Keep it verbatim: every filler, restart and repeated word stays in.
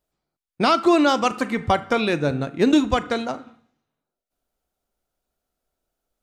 నాకు నా భర్తకి పట్టలేదన్నా. ఎందుకు పట్టల్లా?